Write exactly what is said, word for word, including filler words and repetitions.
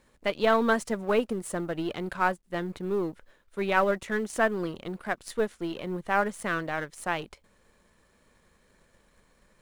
That yell must have wakened somebody and caused them to move, for Yowler turned suddenly and crept swiftly and without a sound out of sight.